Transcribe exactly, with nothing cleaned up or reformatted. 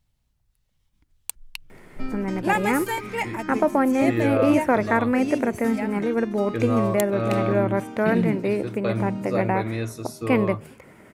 തന്നെ പറയാം. അപ്പോൾ പൊന്നെ ഈ സോറി കർമ്മയത്ത് പ്രത്യേകം വെച്ച് കഴിഞ്ഞാൽ ഇവിടെ ബോട്ടിംഗ് ഉണ്ട്, അതുപോലെ തന്നെ ഇവിടെ റെസ്റ്റോറൻറ്റ് ഉണ്ട്, പിന്നെ തട്ടുകട ഒക്കെ ഉണ്ട്.